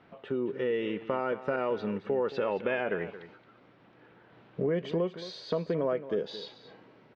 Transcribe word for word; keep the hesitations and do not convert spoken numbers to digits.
to a five thousand four cell battery, which looks something like this.